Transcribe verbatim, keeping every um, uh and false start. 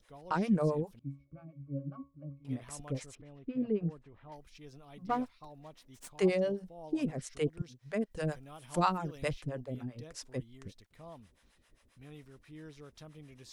I know he will not let him express his feelings, but still he has taken better, far better than I expected. Many of your peers are attempting to